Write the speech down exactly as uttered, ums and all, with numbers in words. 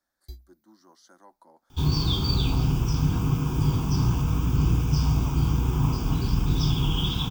jakby dużo, szeroko.